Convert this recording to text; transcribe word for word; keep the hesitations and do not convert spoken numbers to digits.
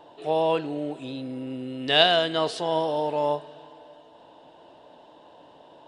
قالوا إنا نصارى